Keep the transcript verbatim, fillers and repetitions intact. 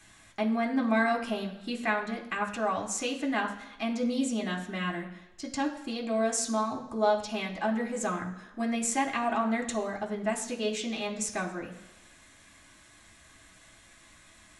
And when the morrow came, he found it, after all, safe enough and an easy enough matter to tuck Theodora's small, gloved hand under his arm when they set out on their tour of investigation and discovery.